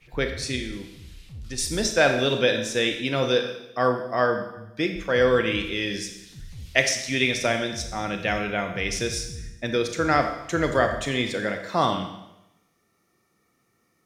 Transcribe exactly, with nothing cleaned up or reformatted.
quick to dismiss that a little bit and say, you know, that our our big priority is executing assignments on a down-to-down basis, and those turn out, turnover opportunities are going to come.